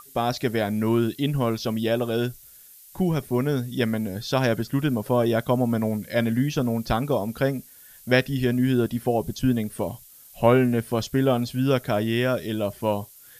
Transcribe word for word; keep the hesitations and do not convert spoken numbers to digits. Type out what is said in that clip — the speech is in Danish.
bare skal være noget indhold, som I allerede kunne have fundet, jamen så har jeg besluttet mig for, at jeg kommer med nogle analyser, nogle tanker omkring, hvad de her nyheder de får betydning for holdene, for spillerens videre karriere, eller for